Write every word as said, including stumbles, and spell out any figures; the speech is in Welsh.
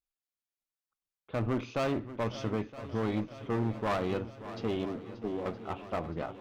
Canhwyllau Bolsiefic rhwng gwair, tîm, tywod a llafriad.